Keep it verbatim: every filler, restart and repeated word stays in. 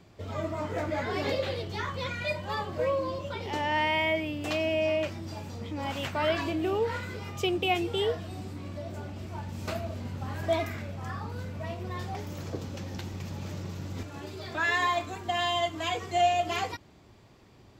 और ये हमारी कॉलेज दिल्लू चिंटी aunty. Bye, good night, nice day, nice.